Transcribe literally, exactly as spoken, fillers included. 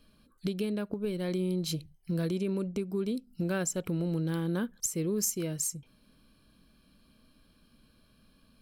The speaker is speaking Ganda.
ligenda kubeera lingi nga liri mu diguli nga asatu mu munaana Celsius.